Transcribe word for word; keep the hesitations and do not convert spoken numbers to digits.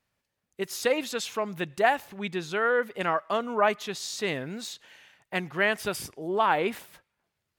It saves us from the death we deserve in our unrighteous sins and grants us life